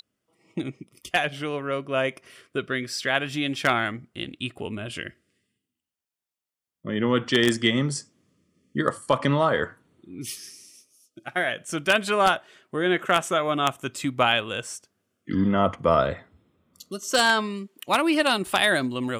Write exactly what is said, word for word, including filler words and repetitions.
Casual roguelike that brings strategy and charm in equal measure. Well, you know what, Jay's Games? You're a fucking liar. All right, so Dungelot, we're going to cross that one off the to buy list. Do not buy. Let's, um, why don't we hit on Fire Emblem real